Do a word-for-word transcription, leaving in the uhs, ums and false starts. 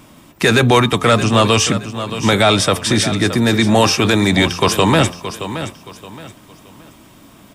Και δεν μπορεί το κράτος να δώσει μεγάλες αυξήσεις, γιατί είναι δημόσιο, δεν είναι ιδιωτικός τομέας.